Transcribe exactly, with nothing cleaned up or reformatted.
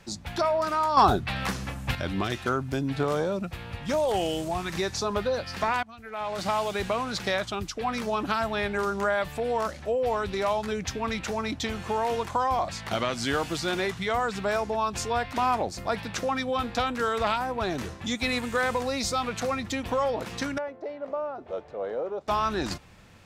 What's going on? At Mike Urban Toyota, you'll want to get some of this. five hundred dollars holiday bonus cash on twenty-one Highlander and RAV four or the all-new twenty twenty-two Corolla Cross. How about zero percent A P Rs available on select models, like the twenty-one Tundra or the Highlander. You can even grab a lease on the twenty-two Corolla, two nineteen a month. The Toyotathon is